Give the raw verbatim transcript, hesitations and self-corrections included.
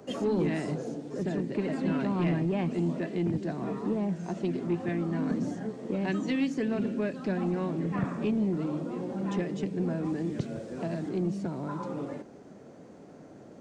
Course. Yes. So sort of give it some drama, yeah, yes. In the, in the dark. Yes. I think it'd be very nice. Yes. Um, there is a lot of work going on in the church at the moment, um, inside.